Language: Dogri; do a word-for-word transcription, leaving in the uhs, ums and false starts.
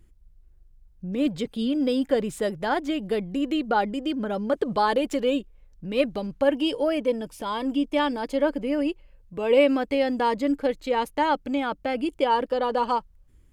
में जकीन नेईं करी सकदा जे गड्डी दी बाडी दी मरम्मत बारे च रेही! में बंपर गी होए दे नुकसान गी ध्याना च रखदे होई बड़े मते अंदाजन खर्चे आस्तै अपने आपै गी त्यार करा दा हा।